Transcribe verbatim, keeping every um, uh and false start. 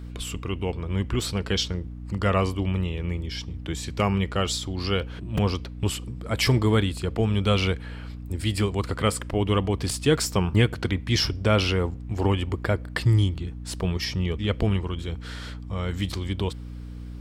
супер удобно. Ну и плюс она, конечно, гораздо умнее нынешней. То есть и там, мне кажется, уже может... Ну, о чем говорить? Я помню даже... Видел вот как раз по поводу работы с текстом. Некоторые пишут даже вроде бы как книги с помощью нее. Я помню, вроде видел видос